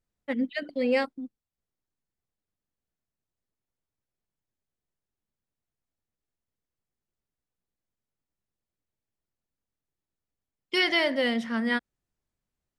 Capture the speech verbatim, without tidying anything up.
感觉怎么样？对对对，长江。